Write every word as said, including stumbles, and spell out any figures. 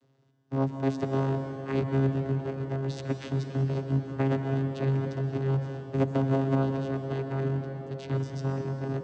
Restrictions can be incredibly gentle, the chances are